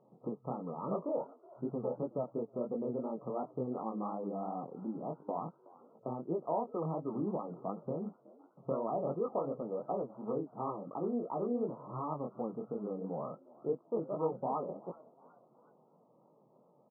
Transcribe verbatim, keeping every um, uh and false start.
this time around. Oh, cool. Because I picked up this uh, the Mega Man collection on my uh, the Xbox, and it also had the rewind function. So I had a pointer finger. I had a great time. I don't even, I don't even have a pointer finger anymore. It's it's robotic.